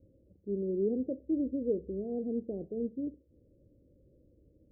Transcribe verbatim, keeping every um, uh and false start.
कि मेरी हम सबकी विशेष होती हैं और हम चाहते हैं कि